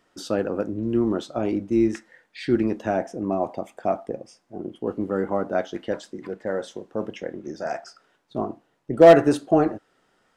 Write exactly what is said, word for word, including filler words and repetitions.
the site of numerous I E Ds, shooting attacks, and Molotov cocktails. And it's working very hard to actually catch the, the terrorists who are perpetrating these acts. So on. The guard at this point